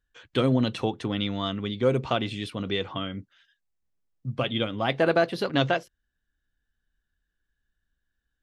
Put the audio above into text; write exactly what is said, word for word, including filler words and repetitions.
don't want to talk to anyone. When you go to parties, you just want to be at home, but you don't like that about yourself. Now, if that's